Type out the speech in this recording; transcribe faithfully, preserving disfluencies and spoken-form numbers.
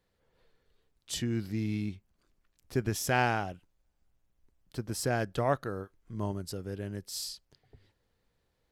to the to the sad to the sad darker moments of it, and it's